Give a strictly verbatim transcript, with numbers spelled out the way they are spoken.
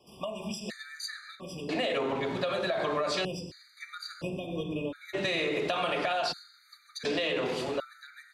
más difícil de dinero, porque justamente las corporaciones están manejadas en dinero, fundamentalmente.